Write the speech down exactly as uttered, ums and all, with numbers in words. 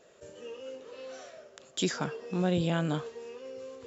тихо марьяна